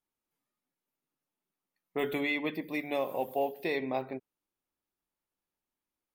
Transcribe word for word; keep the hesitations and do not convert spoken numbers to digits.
Rydw i wedi blino o bob dim ac yn